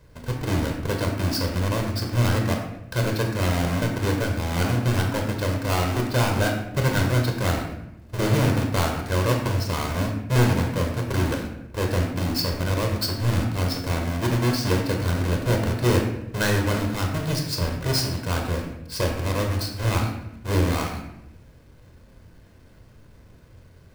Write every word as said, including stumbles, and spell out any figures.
ประจำปีสองพันห้าร้อยหกสิบห้าให้กับข้าราชการนักเรียนทหารทหารกองประจำการลูกจ้างและพนักงานราชการโดยงานต่างๆแถวรับฟังสารเรื่องของกองทัพเรือประจำปีสองพันห้าร้อยหกสิบห้าทางสถานีวิทยุเสียงจากทางเรือทั่วประเทศในวันอังคารที่ยี่สิบสองพฤศจิกายนสองพันห้าร้อยหกสิบห้าเวลา